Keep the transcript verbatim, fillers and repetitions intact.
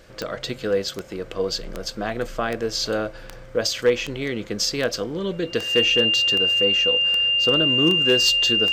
It articulates with the opposing. Let's magnify this uh, restoration here, and you can see how it's a little bit deficient to the facial. So I'm going to move this to the